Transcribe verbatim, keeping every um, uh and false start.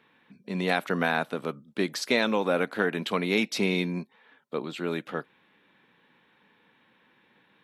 in the aftermath of a big scandal that occurred in twenty eighteen, but was really per